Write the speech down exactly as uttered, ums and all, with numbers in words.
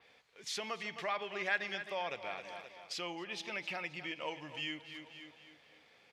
Some of you probably hadn't even thought about it. So we're just going to kind of give you an overview.